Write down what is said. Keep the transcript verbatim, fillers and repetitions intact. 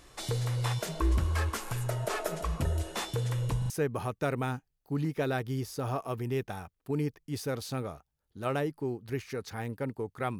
सय बहत्तरमा कुलीका लागि सह अभिनेता पुनीत इस्सरसँग लडाइँको दृश्य छायाङ्कनको क्रम